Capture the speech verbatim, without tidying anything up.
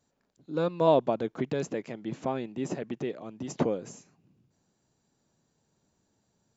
Learn more about the critters that can be found in this habitat on these tours.